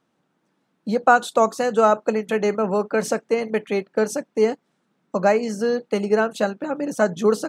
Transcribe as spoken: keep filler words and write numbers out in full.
ये पांच स्टॉक्स हैं जो आप कल इंट्राडे में वर्क कर सकते हैं, इनमें ट्रेड कर सकते हैं। और गाइज टेलीग्राम चैनल पे आप मेरे साथ जुड़ सकते